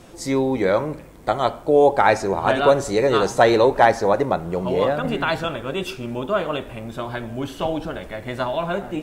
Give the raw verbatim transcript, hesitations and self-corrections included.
照樣等阿哥介紹下啲軍事嘢，跟住就細佬介紹下啲民用嘢啊！今次帶上嚟嗰啲全部都係我哋平常係唔會 show 出嚟嘅。其實我喺